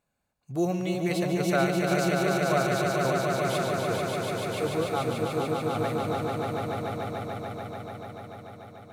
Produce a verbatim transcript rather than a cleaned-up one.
बुहुमनि बेसेन गोसा